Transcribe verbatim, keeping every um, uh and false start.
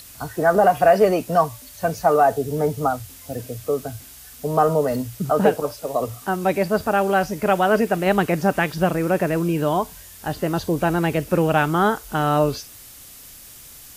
al final de la frase dic, no, s'han salvat, i dic, menys mal, perquè, escolta, un mal moment, el té qualsevol. Amb aquestes paraules creuades i també amb aquests atacs de riure que Déu-n'hi-do estem escoltant en aquest programa, els